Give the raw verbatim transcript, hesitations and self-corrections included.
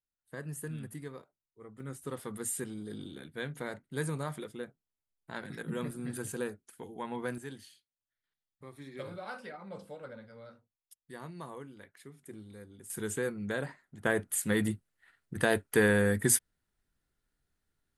فقعد نستنى امم. النتيجه بقى وربنا يسترها. فبس ال- ال- الفهم، فلازم اضيع في الافلام، عامل المسلسلات وما بنزلش، ما فيش طب جو. ابعت لي يا عم اتفرج انا كمان. يا عم هقول لك، شفت ال- ال- الثلاثيه امبارح بتاعت اسمها ايه دي، بتاعت آه، كسب